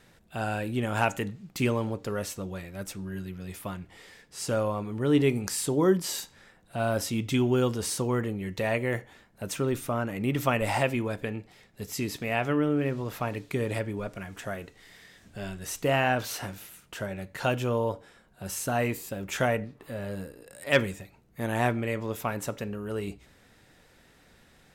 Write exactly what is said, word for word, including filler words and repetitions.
uh, you know, have to deal them with the rest of the way. That's really, really fun. So um, I'm really digging swords. Uh, so you do wield a sword and your dagger. That's really fun. I need to find a heavy weapon that suits me. I haven't really been able to find a good heavy weapon. I've tried uh, the staves. I've tried a cudgel, a scythe. I've tried uh, everything. And I haven't been able to find something to really